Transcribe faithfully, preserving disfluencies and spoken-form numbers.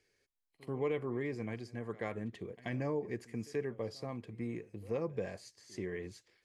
For whatever reason, I just never got into it. I know it's considered by some to be the best series